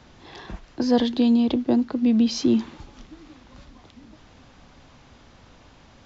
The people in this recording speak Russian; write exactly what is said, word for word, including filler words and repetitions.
за рождение ребенка би би си